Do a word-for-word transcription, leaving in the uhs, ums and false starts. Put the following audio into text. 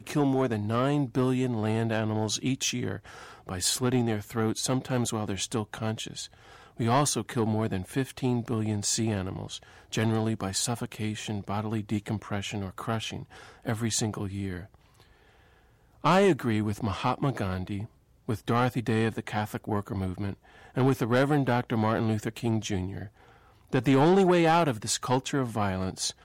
kill more than nine billion land animals each year by slitting their throats, sometimes while they're still conscious. We also kill more than fifteen billion sea animals, generally by suffocation, bodily decompression, or crushing, every single year. I agree with Mahatma Gandhi, with Dorothy Day of the Catholic Worker Movement, and with the Reverend Doctor Martin Luther King Junior, that the only way out of this culture of violence